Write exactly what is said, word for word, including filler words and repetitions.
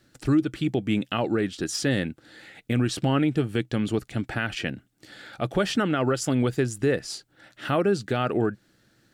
through the people being outraged at sin, and responding to victims with compassion. A question I'm now wrestling with is this: how does God or